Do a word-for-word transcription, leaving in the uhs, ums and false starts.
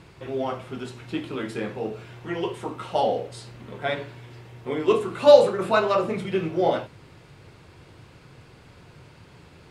we want for this particular example, we're going to look for calls, okay? And when we look for calls, we're going to find a lot of things we didn't want.